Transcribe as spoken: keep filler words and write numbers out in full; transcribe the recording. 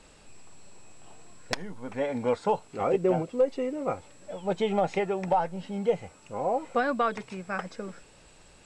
Engrossou? Aí deu muito leite aí, né, Varde? Eu botei de manhã cedo um balde de enchim desse. Ó. Põe o balde aqui, Varde. Eu...